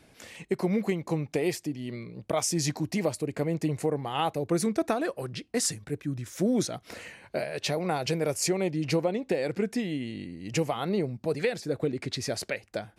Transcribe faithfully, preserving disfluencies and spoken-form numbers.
E comunque in contesti di prassi esecutiva storicamente informata o presunta tale, oggi è sempre più diffusa. Eh, c'è una generazione di giovani interpreti, Giovanni, un po' diversi da quelli che ci si aspetta.